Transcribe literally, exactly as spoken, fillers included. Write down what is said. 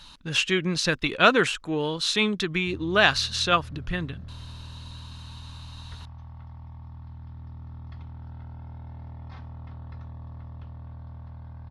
The students at the other school seemed to be less self-dependent.